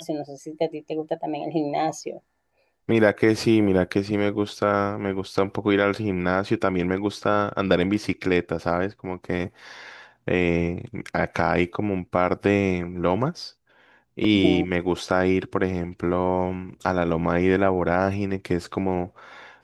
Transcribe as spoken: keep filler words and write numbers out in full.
No sé si a ti te gusta también el gimnasio. Mira que sí, mira que sí me gusta, me gusta un poco ir al gimnasio, también me gusta andar en bicicleta, ¿sabes? Como que eh, acá hay como un par de lomas y Ujú. me gusta ir, por ejemplo, a la loma ahí de la Vorágine, que es como